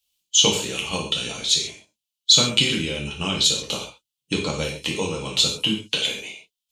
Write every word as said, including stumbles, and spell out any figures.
Sofian hautajaisiin. Sain kirjeen naiselta, joka väitti olevansa tyttäreni.